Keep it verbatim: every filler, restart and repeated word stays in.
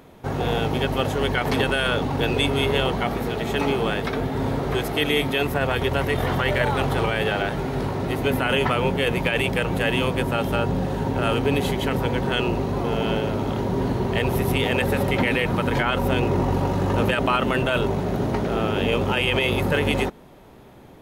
विगत वर्षों में काफ़ी ज़्यादा गंदी हुई है और काफ़ी सैनिटेशन भी हुआ है, तो इसके लिए एक जन सहभागिता से एक सफाई कार्यक्रम चलवाया जा रहा है, जिसमें सारे विभागों के अधिकारी कर्मचारियों के साथ साथ विभिन्न शिक्षण संगठन, एनसीसी, एनएसएस के कैडेट, पत्रकार संघ, व्यापार मंडल एवं आईएमए, इस तरह की